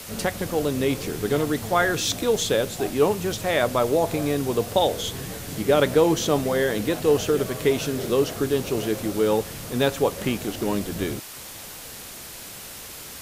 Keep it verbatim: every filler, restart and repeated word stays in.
technical in nature. They're going to require skill sets that you don't just have by walking in with a pulse. You got to go somewhere and get those certifications, those credentials, if you will, and that's what Peak is going to do.